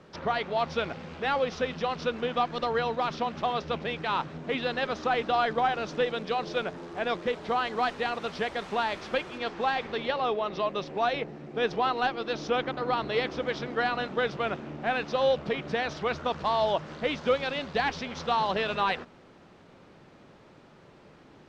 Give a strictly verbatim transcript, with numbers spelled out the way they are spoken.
Craig Watson. Now we see Johnson move up with a real rush on Thomas Topinka. He's a never say die rider, Stephen Johnson, and he'll keep trying right down to the checkered flag. Speaking of flag, the yellow one's on display. There's one lap of this circuit to run, the exhibition ground in Brisbane, and it's all Pete Tess, Swiss the pole. He's doing it in dashing style here tonight.